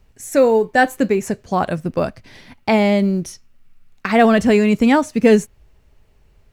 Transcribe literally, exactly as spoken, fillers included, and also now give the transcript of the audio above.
So that's the basic plot of the book. And I don't want to tell you anything else because